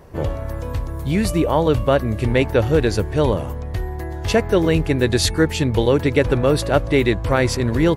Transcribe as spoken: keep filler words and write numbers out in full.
Use the olive button can make the hood as a pillow. Check the link in the description below to get the most updated price in real